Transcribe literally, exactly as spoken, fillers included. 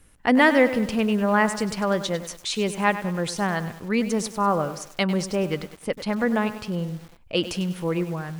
Another, containing the last intelligence she has had from her son, reads as follows, and was dated September nineteenth, eighteen forty-one.